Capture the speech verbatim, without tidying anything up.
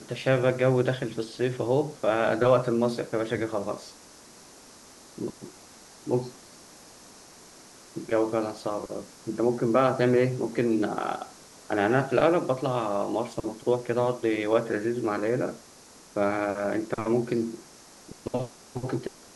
انت شايف بقى الجو داخل في الصيف اهو، فده وقت المصيف يا باشا، جه خلاص. ممكن. الجو فعلا صعب أوي. انت ممكن بقى تعمل ايه؟ ممكن آه، انا انا في الاغلب بطلع مرسى مطروح كده، اقضي وقت لذيذ مع العيلة. فانت ممكن ممكن